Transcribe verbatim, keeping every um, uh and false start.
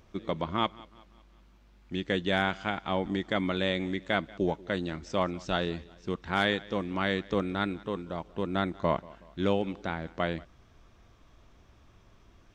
คือกระบหับมีกระยาค่ะเอามีกระแมลงมีกระปวกกระอย่างซอนใส่สุดท้ายต้นไม้ต้นนั่นต้นดอกต้นนั่นก็โลมตายไป